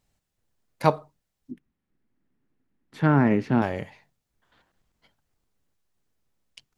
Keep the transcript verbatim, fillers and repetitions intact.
ครับใช่ใช่